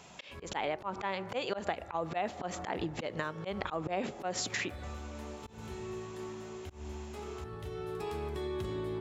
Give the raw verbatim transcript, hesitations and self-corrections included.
It's like that point of time. Then it was like our very first time in Vietnam. Then our very first trip.